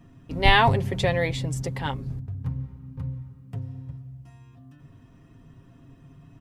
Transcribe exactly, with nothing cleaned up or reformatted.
now and for generations to come.